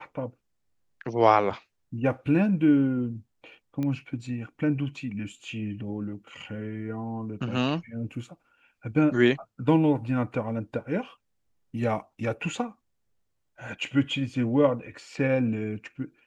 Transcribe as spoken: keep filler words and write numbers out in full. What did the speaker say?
portable. Voilà. Il y a plein de, comment je peux dire, plein d'outils, le stylo, le crayon, le Mhm. papier, tout ça. Eh bien, Oui. dans l'ordinateur à l'intérieur, il y a, il y a tout ça. Euh, tu peux utiliser Word, Excel, euh, tu peux.